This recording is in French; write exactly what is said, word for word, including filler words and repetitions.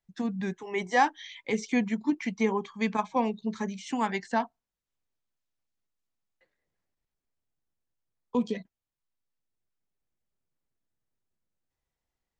de ton média. Est-ce que du coup, tu t'es retrouvé parfois en contradiction avec ça? Ok.